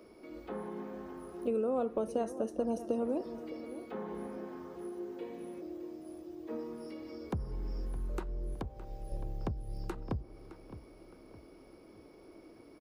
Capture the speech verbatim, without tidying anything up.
এগুলো অল্প আছে আস্তে আস্তে ভাজতে হবে।